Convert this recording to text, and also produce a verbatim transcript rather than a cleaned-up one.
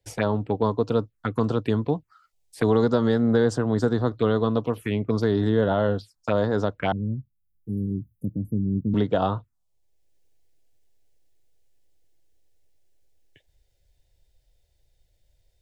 sea un poco a, contra- a contratiempo, seguro que también debe ser muy satisfactorio cuando por fin conseguís liberar, ¿sabes? Esa carne mm, muy complicada.